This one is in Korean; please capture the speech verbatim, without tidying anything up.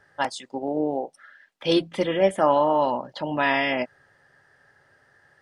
가지고 데이트를 해서 정말